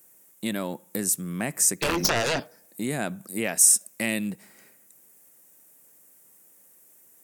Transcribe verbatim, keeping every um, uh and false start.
you know, is Mexican. Pizza, yeah. Yeah, yes. And